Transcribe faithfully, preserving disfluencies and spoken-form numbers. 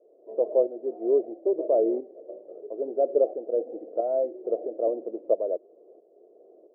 que ocorre no dia de hoje em todo o país, organizado pelas centrais sindicais, pela Central Única dos Trabalhadores.